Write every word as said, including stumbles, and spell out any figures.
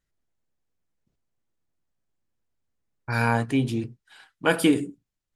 Ah, entendi. Mas aqui.